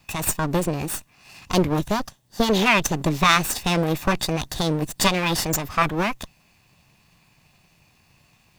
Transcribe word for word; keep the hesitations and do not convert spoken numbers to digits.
successful business, and with it, he inherited the vast family fortune that came with generations of hard work